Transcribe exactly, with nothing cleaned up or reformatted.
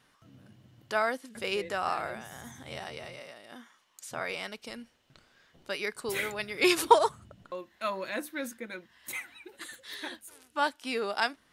Darth Vader. Okay, yeah, yeah, yeah, yeah, yeah. Sorry, Anakin. But you're cooler when you're evil. Oh, oh, Ezra's gonna... Fuck you. I'm